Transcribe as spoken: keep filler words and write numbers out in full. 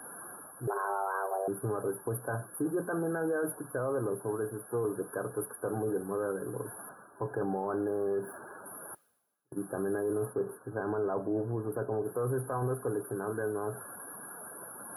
Va, va, va, buenísima respuesta. Sí, yo también había escuchado de los sobres estos de cartas que están muy de moda, de los Pokémones. Y también hay unos que se llaman la Bubus, o sea, como que todas estas ondas coleccionables, ¿no?